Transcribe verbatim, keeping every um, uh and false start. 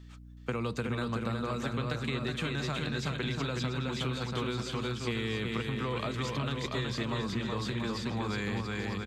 pero lo terminan matando. Haz de cuenta que, de hecho, en esa, en esa película salen muchos actores que, por ejemplo, has visto una que se llama dos mil doce, que es como de